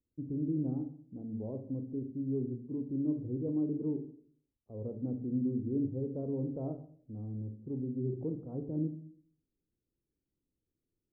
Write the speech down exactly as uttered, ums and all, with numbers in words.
ತಿಂಡಿನ ನನ್ನ ಬಾಸ್ ಮತ್ತು ಸಿ ಇ ಒ ಇಬ್ಬರು ತಿನ್ನೋ ಧೈರ್ಯ ಮಾಡಿದರು. ಅವರದನ್ನ ತಿಂದು ಏನು ಹೇಳ್ತಾರೋ ಅಂತ ನಾನು ಉಸಿರು ಬಿಗಿ ಹಿಡ್ಕೊಂಡು ಕಾಯ್ತಾನೆ.